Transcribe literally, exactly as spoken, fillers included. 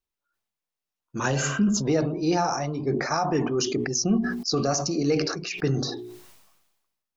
Meistens werden eher einige Kabel durchgebissen, so dass die Elektrik spinnt.